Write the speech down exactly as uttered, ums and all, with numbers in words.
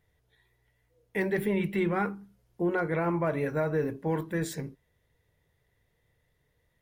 En definitiva, una gran variedad de deportes en